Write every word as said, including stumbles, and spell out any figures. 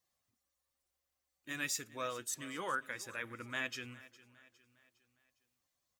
And I said, well, it's New York. I said, I would imagine